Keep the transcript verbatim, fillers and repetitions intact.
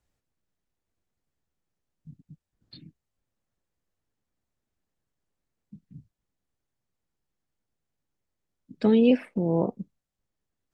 冬衣服。